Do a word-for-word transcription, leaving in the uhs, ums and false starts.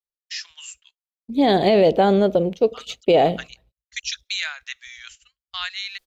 Komşumuzdu. Ya evet, anladım. Çok küçük bir yer. Hani küçük bir yerde büyüyorsun. Haliyle